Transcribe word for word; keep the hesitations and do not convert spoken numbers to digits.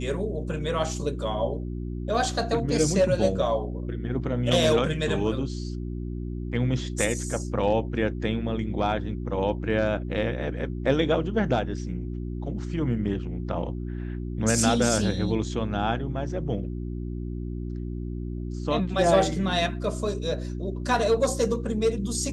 o primeiro eu acho legal. Eu acho que até o, o terceiro é, é legal. O primeiro, pra mim, é, é o melhor o primeiro de todos. É... Tem uma estética própria, tem uma linguagem própria. É, é, é legal de verdade, assim. Como filme mesmo, tal. Não é sim, nada sim. revolucionário, mas é bom. Só é, que mas aí... eu acho que na época foi... O, cara, eu gostei do primeiro e do segundo.